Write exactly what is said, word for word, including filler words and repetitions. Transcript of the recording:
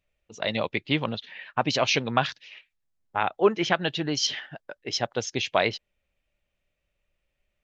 das eine Objektiv und das habe ich auch schon gemacht. Ah, Und ich habe natürlich, ich habe das gespeichert